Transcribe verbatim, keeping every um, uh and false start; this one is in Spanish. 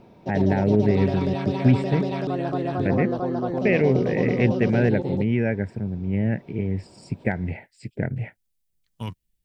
al lado de donde tú fuiste, ¿vale? Pero eh, el tema de la comida, gastronomía, es, sí cambia, sí cambia.